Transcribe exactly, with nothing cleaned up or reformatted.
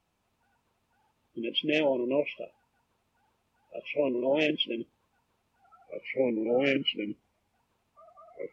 and it's now on an Oscar. I've signed an Lions them. I've signed an Lions them.